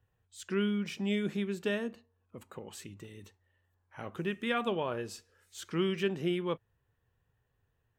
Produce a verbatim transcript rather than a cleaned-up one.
Scrooge knew he was dead? Of course he did. How could it be otherwise? Scrooge and he were